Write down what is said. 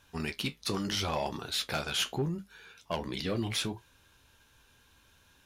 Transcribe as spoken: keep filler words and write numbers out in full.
Un equip d'onze homes cadascun, el millor en el seu